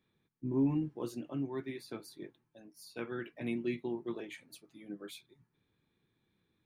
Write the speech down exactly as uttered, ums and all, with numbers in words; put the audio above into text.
Moon was an unworthy associate and severed any legal relations with the university.